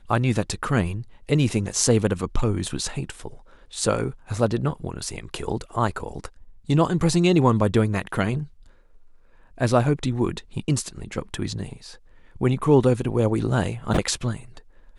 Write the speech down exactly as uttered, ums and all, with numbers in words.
I knew that to Crane, anything that savoured of a pose was hateful, so, as I did not want to see him killed, I called, "You're not impressing anyone by doing that, Crane." As I hoped he would, he instantly dropped to his knees. When he crawled over to where we lay, I explained.